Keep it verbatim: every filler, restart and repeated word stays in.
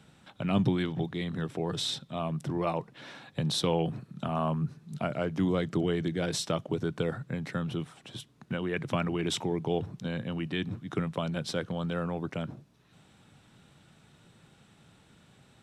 an unbelievable game here for us um, throughout. And so um, I, I do like the way the guys stuck with it there in terms of just that you know, we had to find a way to score a goal, and, and we did. We couldn't find that second one there in overtime.